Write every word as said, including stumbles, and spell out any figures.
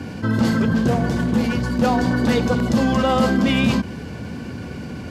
But don't, please don't make a fool of me.